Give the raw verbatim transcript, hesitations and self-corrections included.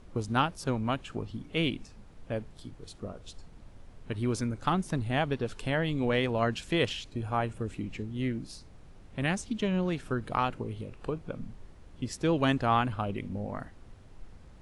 It was not so much what he ate that the keepers grudged, but he was in the constant habit of carrying away large fish to hide for future use, and as he generally forgot where he had put them, he still went on hiding more.